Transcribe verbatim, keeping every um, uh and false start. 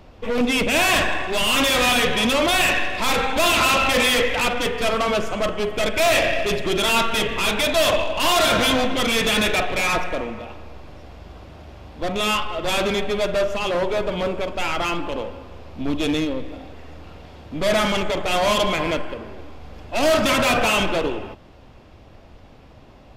पूंजी है वो आने वाले दिनों में हर पल आपके लिए आपके चरणों में समर्पित करके इस गुजरात के भाग्य को और अभी ऊपर ले जाने का प्रयास करूंगा। वरना राजनीति में दस साल हो गए तो मन करता है आराम करो, मुझे नहीं होता। मेरा मन करता है और मेहनत करो और ज्यादा काम करो।